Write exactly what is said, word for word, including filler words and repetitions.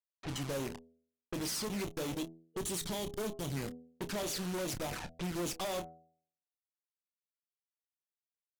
to Judea, to the city of David, which is called Bethlehem, because he was the, he was of